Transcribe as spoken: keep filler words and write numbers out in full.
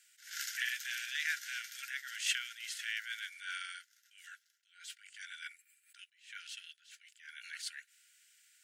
And uh, they had uh, one heck of a show in East Haven and uh, over last weekend, and then there'll be shows all this weekend and next week.